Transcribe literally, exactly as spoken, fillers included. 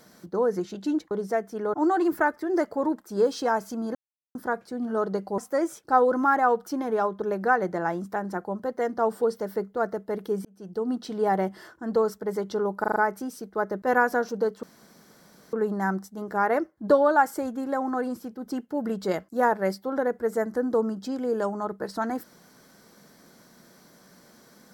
douăzeci și cinci autorizațiilor unor infracțiuni de corupție și asimilări infracțiunilor de astăzi, ca urmare a obținerii autor legale de la instanța competentă, au fost efectuate percheziții domiciliare în douăsprezece locații situate pe raza județului Neamț, din care două la sediile unor instituții publice, iar restul reprezentând domiciliile unor persoane